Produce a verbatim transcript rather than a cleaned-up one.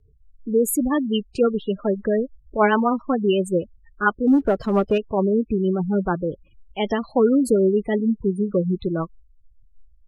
বেছিভাগ বিত্তীয় বিশেষজ্ঞই পৰামৰ্শ দিয়ে যে আপুনি প্ৰথমতে কমেও তিনি মাহৰ বাবে এটা সৰু জৰুৰীকালীন পুঁজি গঢ়ি তোলক।